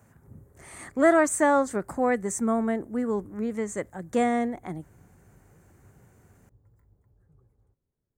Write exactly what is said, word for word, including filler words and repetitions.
Let ourselves record this moment. We will revisit again and again.